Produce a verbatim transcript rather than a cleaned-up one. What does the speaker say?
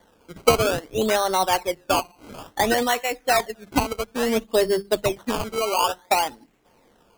photo and email and all that good stuff. And then, like I said, this is kind of a seamless quizzes, but they can be a lot of fun.